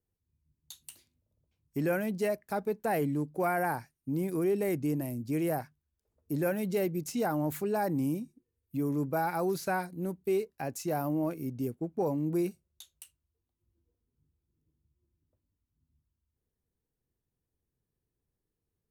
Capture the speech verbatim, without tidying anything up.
Ìlọrin jẹ́ kápítà ìlú Kwara ní orílẹ̀-èdè Nàìjíríà. Ìlọrin jẹ́ ibi tí àwọn Fúlàní, Yorùbá, Haúsá, Nupe àti àwọn èdè púpọ̀ ń gbé.